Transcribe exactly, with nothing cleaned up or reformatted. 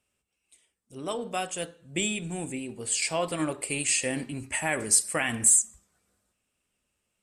The low-budget B-movie was shot on location in Paris, France.